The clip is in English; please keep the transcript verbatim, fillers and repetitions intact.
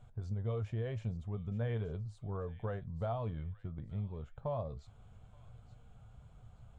His negotiations with the natives were of great value to the English cause.